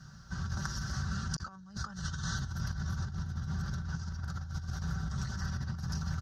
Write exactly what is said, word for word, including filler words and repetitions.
กองไว้ก่อน